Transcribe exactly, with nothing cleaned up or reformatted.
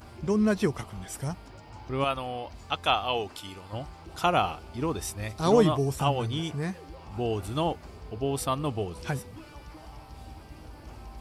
どんな字を書くんですか？これはあの赤青黄色のカラー、色ですね。青い坊さんなんですね。青に坊主のお坊さんの坊主です、はい。